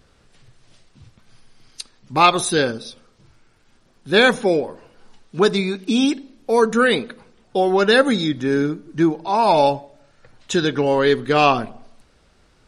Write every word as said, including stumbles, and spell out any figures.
The Bible says, therefore, whether you eat or drink or whatever you do, do all to the glory of God.